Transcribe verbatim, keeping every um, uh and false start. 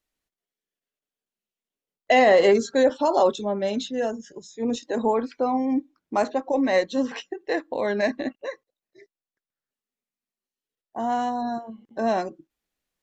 É, é isso que eu ia falar. Ultimamente, as- os filmes de terror estão mais pra comédia do que terror, né? Ah, ah,